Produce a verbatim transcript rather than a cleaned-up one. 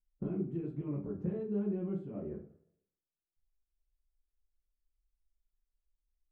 I'm just going to pretend I never saw you.